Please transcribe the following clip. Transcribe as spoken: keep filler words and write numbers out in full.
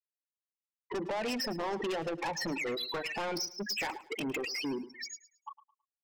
The bodies of all the other passengers were found strapped in their seats.